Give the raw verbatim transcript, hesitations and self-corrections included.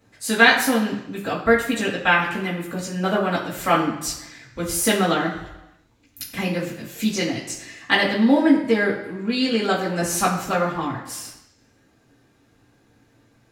So that's on, we've got a bird feeder at the back, and then we've got another one at the front with similar kind of feed in it. And at the moment they're really loving the sunflower hearts.